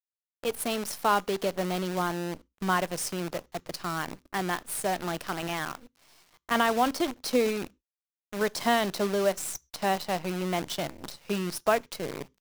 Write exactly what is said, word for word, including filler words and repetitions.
it seems far bigger than anyone might have assumed it at the time, and that's certainly coming out. And I wanted to return to Louis Terter, who you mentioned, who you spoke to